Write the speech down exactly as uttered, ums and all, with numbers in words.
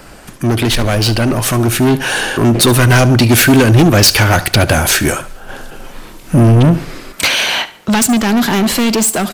möglicherweise dann auch von Gefühlen. Und insofern haben die Gefühle einen Hinweischarakter dafür. Mhm. Was mir da noch einfällt, ist auch